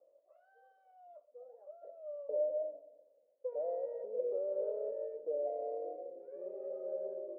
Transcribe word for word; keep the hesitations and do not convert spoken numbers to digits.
Happy birthday.